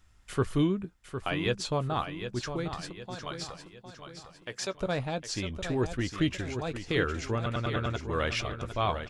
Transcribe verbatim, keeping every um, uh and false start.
For food, I yet saw not which way to supply myself, except that I had seen two or three creatures like hares run on where I shot the fowl.